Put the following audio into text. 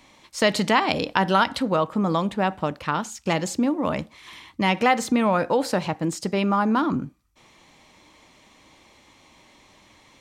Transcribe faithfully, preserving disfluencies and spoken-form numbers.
So today I'd like to welcome along to our podcast Gladys Milroy. Now Gladys Milroy also happens to be my mum.